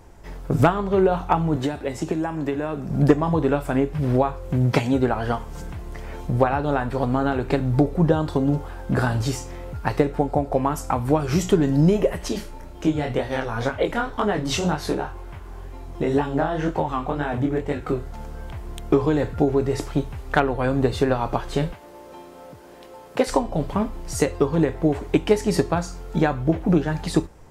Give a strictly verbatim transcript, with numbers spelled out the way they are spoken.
Vendre leur âme au diable ainsi que l'âme de leur, des membres de leur famille pour pouvoir gagner de l'argent. Voilà dans l'environnement dans lequel beaucoup d'entre nous grandissent, à tel point qu'on commence à voir juste le négatif qu'il y a derrière l'argent. Et quand on additionne à cela les langages qu'on rencontre dans la Bible tels que « Heureux les pauvres d'esprit, car le royaume des cieux leur appartient », qu'est-ce qu'on comprend? C'est « heureux les pauvres ». Et qu'est-ce qui se passe? Il y a beaucoup de gens qui se